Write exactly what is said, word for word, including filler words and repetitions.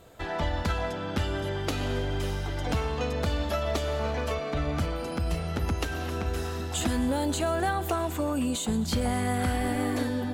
春暖秋凉，仿佛一瞬间，